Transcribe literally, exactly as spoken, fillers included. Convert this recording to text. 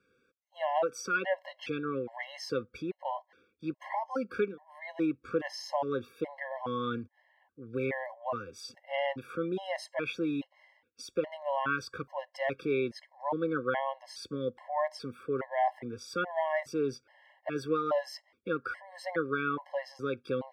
Outside of the general race of people, you probably couldn't really put a solid finger on where it was. And for me, especially spending the last couple of decades roaming around the small ports and photographing the sunrises, as well as, you know, cruising around places like Gilman